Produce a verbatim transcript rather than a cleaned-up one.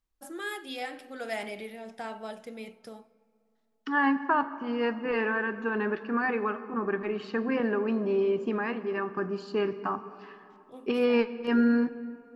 Basmati e anche quello Venere in realtà a volte metto. Eh, infatti è vero, hai ragione, perché magari qualcuno preferisce quello, quindi sì, magari gli dai un po' di scelta. Ok. E, ehm,